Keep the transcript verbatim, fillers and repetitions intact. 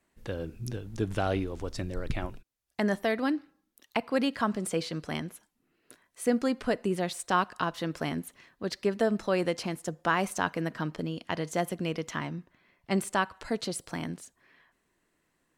the, the, the value of what's in their account. And the third one, equity compensation plans. Simply put, these are stock option plans, which give the employee the chance to buy stock in the company at a designated time, and stock purchase plans,